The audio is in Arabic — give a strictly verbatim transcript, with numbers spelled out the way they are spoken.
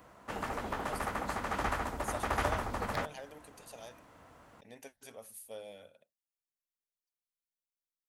بس عشان فعلا فعلا الحاجات دي ممكن تحصل عادي، ان انت تبقى في